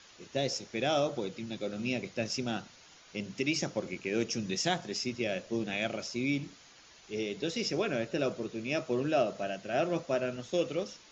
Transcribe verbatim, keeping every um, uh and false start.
está desesperado porque tiene una economía que está encima en trizas porque quedó hecho un desastre Siria después de una guerra civil. Eh, entonces dice, bueno, esta es la oportunidad por un lado para traerlos para nosotros